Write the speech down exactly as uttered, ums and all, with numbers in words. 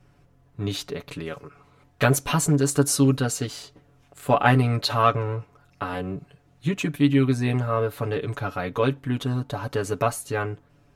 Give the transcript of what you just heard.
nicht erklären. Ganz passend ist dazu, dass ich vor einigen Tagen ein YouTube-Video gesehen habe von der Imkerei Goldblüte. Da hat der Sebastian